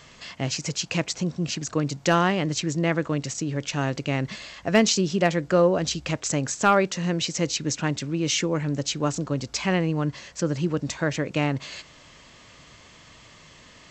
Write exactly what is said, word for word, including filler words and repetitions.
Uh, she said she kept thinking she was going to die and that she was never going to see her child again. Eventually he let her go and she kept saying sorry to him. She said she was trying to reassure him that she wasn't going to tell anyone so that he wouldn't hurt her again.